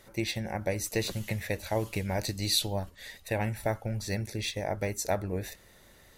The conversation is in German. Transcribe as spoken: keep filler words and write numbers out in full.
praktischen Arbeitstechniken vertraut gemacht, die zur Vereinfachung sämtlicher Arbeitsabläufe